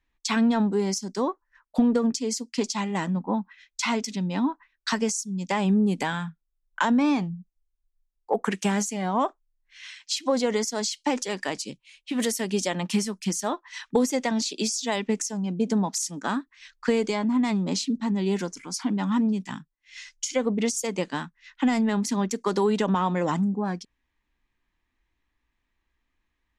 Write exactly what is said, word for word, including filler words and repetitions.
장년부에서도 공동체에 속해 잘 나누고 잘 들으며 가겠습니다. 입니다. 아멘. 꼭 그렇게 하세요. 십오 절에서 십팔 절까지 히브리서 기자는 계속해서 모세 당시 이스라엘 백성의 믿음 없음과 그에 대한 하나님의 심판을 예로 들어 설명합니다. 출애굽 일 세대가 하나님의 음성을 듣고도 오히려 마음을 완고하게